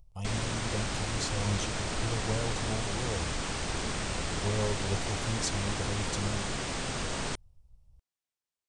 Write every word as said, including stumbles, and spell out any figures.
I know you don't take yourselves you can put a well to all the world, but the world little thinks how you behave to me.